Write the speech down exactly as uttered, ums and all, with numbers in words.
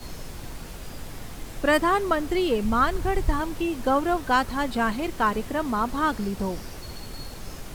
પ્રધાનમંત્રીએ માનગઢ ધામ કી ગૌરવ ગાથા જાહેર કાર્યક્રમમાં ભાગ લીધો.